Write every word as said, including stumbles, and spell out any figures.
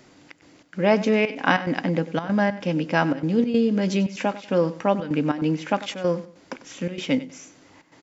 Graduate unemployment can become a newly emerging structural problem demanding structural solutions.